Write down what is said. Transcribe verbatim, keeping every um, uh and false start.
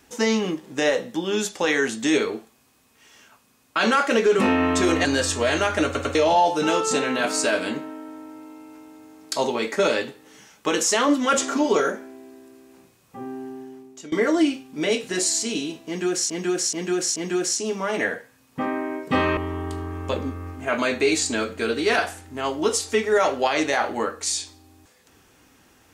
thing that blues players do, I'm not going to go to, to an N this way. I'm not going to put all the notes in an F seven, although I could, but it sounds much cooler to merely make this C into a, into a, into a, into a C minor, but have my bass note go to the F. Now let's figure out why that works.